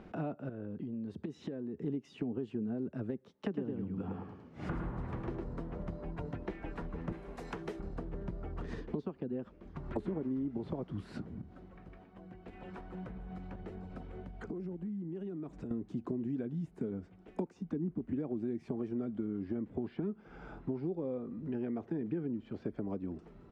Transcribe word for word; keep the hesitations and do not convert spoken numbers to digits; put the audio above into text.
à euh, une spéciale élection régionale avec Kader Ayoub. Bonsoir Kader. Bonsoir Rémi, bonsoir à tous. Aujourd'hui, Myriam Martin qui conduit la liste Occitanie populaire aux élections régionales de juin prochain. Bonjour euh, Myriam Martin et bienvenue sur C F M Radio.